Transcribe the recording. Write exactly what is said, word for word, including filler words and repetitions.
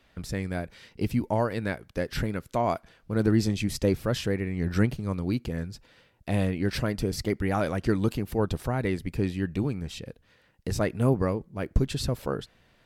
I'm saying that if you are in that that train of thought, one of the reasons you stay frustrated and you're drinking on the weekends and you're trying to escape reality, like you're looking forward to Fridays because you're doing this shit. It's like, no, bro, like put yourself first.